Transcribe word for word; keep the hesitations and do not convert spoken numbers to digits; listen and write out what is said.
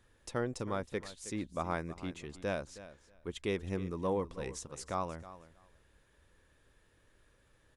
turned to my fixed seat behind the teacher's desk, which gave him the lower place of a scholar.